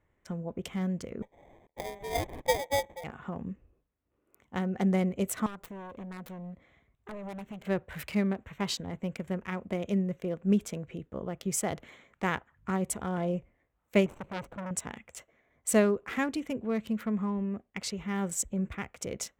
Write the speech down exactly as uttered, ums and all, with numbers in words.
on what we can do at home. Um, and then it's hard to imagine, I mean, when I think of a procurement professional, I think of them out there in the field meeting people, like you said, that eye-to-eye, face-to-face contact. So how do you think working from home actually has impacted